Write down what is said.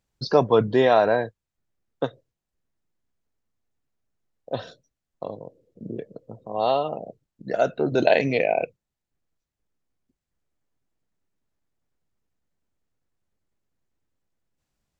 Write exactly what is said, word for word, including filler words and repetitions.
उसका बर्थडे आ रहा है। हाँ। हाँ, याद तो दिलाएंगे यार।